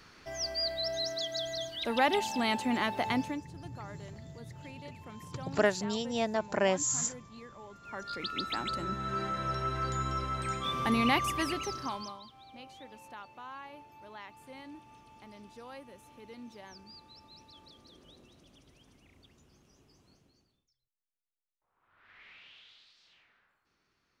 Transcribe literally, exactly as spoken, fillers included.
The reddish lantern at the entrance to the garden was created from stone Упражнение на пресс. Park drinking fountain. On your next visit to Como, make sure to stop by, relax in, and enjoy this hidden gem.